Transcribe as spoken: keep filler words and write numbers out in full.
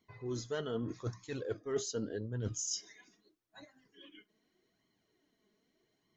whose venom could kill a person in minutes.